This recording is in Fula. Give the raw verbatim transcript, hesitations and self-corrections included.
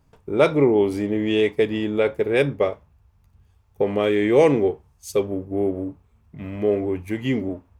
Lac Rose ina wiye kadi Lac Redba ko maayo yonngo sabu goobu mo ngo jogi ngu